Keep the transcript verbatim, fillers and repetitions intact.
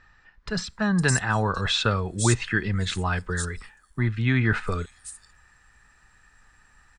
To spend an hour or so with your image library, review your photos.